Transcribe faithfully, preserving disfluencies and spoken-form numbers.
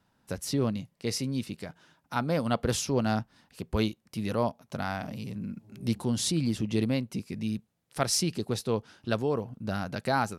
che significa a me una persona, che poi ti dirò tra i, di consigli, suggerimenti che di far sì che questo lavoro da, da casa,